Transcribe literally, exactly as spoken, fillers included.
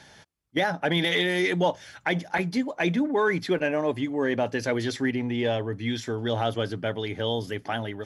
Yeah, I mean, it, it, well, I I do I do worry too, and I don't know if you worry about this. I was just reading the uh, reviews for Real Housewives of Beverly Hills. They finally